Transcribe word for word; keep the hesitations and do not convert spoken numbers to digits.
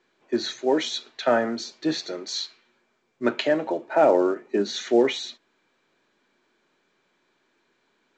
is force times distance. Mechanical power is force